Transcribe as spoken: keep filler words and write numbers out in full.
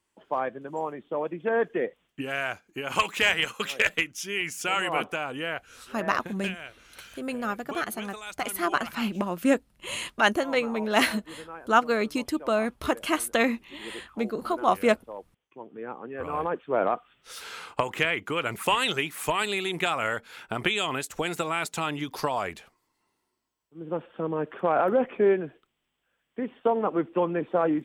five in the morning, so I deserved it. Yeah, yeah, okay, okay. Jeez, sorry about that. Yeah. Hỏi bão của mình thì mình nói với các bạn rằng là tại sao bạn phải bỏ việc. Bản thân mình, mình là blogger, YouTuber, podcaster. Mình cũng không bỏ việc. Okay, good. And finally, finally, Liam Gallagher, and be honest, when's the last time you cried? When was the last time I cried? I reckon this song that we've done, this Are You